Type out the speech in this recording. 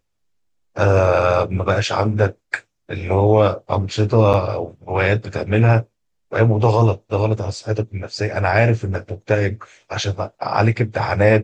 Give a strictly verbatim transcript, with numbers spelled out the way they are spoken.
آه ما بقاش عندك اللي هو أنشطة أو هوايات بتعملها. فاهم؟ وده غلط، ده غلط على صحتك النفسية. أنا عارف إنك مكتئب عشان عليك امتحانات